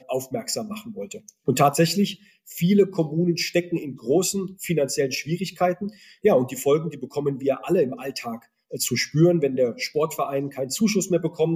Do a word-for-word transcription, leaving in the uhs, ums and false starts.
aufmerksam machen wollte. Und tatsächlich, viele Kommunen stecken in großen finanziellen Schwierigkeiten. Ja, und die Folgen, die bekommen wir alle im Alltag zu spüren, wenn der Sportverein keinen Zuschuss mehr bekommt,